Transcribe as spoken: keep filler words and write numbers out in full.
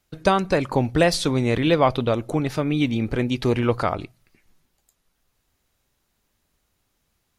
Negli anni ottanta il complesso venne rilevato da alcune famiglie di imprenditori locali.